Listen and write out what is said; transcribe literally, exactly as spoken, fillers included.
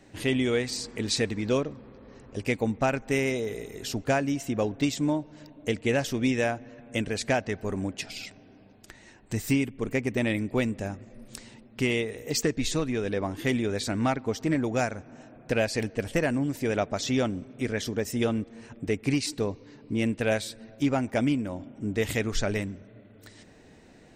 El Evangelio es el servidor, el que comparte su cáliz y bautismo, el que da su vida en rescate por muchos. Decir, porque hay que tener en cuenta que este episodio del Evangelio de San Marcos tiene lugar tras el tercer anuncio de la pasión y resurrección de Cristo mientras iban camino de Jerusalén.